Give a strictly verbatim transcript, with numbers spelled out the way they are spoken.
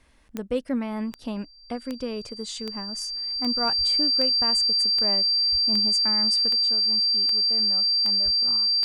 The baker man came every day to the shoe house and brought two great baskets of bread in his arms for the children to eat with their milk and their broth.